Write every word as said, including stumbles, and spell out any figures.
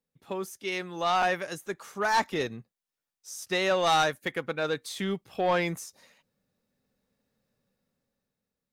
post-game live as the Kraken stay alive, pick up another two points.